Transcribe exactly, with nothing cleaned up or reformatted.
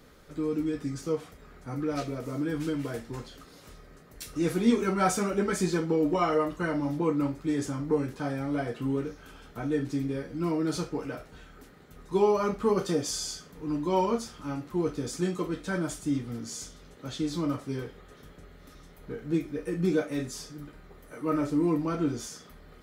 all the waiting stuff and blah blah blah. I never remember it much. Yeah, for the youth, them send out the message about war and crime and burn down place and burn tie and light road and them thing there. No, we don't support that. Go and protest. You know, go out and protest. Link up with Tanya Stevens. She's one of the, the big the bigger heads, one of the role models